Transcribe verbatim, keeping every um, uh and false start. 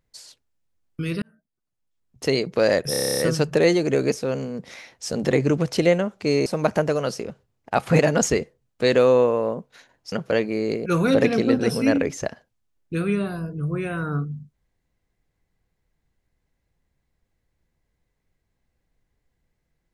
Mira, Sí, pues eh, esos son, tres yo creo que son, son tres grupos chilenos que son bastante conocidos. Afuera no sé, pero son para que, los voy a para tener en que les cuenta, des una sí. revisada. Les voy a, los voy a,